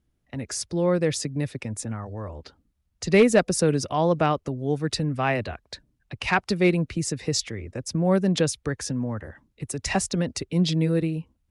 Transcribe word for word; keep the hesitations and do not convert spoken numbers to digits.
and explore their significance in our world. Today's episode is all about the Wolverton Viaduct, a captivating piece of history that's more than just bricks and mortar. It's a testament to ingenuity,